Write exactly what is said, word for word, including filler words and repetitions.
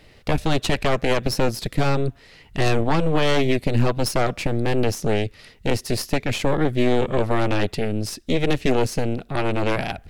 Definitely check out the episodes to come, and one way you can help us out tremendously is to stick a short review over on iTunes, even if you listen on another app.